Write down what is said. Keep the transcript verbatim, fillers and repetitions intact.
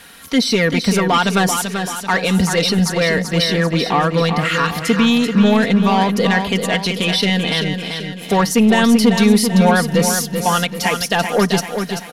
this year, because a lot of us are in positions where this year we are going to have to be more involved in our kids' education and forcing them to do more of this phonic type stuff, or just